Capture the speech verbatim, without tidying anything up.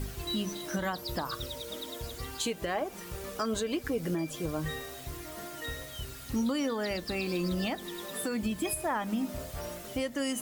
Икрота. Читает Анжелика Игнатьева. Было это или нет, судите сами. Эту